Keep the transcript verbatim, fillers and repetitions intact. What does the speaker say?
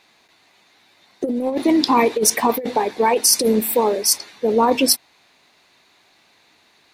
The northern part is covered by bright stone forest, the largest